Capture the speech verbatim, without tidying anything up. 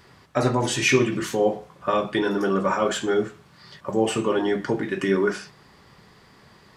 As I've obviously showed you before, I've been in the middle of a house move. I've also got a new puppy to deal with.